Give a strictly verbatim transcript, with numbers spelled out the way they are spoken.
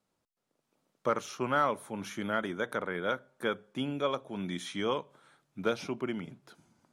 Personal funcionari de carrera que tinga la condició de suprimit.